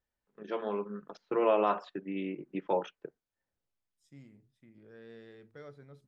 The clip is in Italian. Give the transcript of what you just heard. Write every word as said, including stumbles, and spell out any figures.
diciamo, ha solo la Lazio di, di forte. Sì, sì, eh, però se non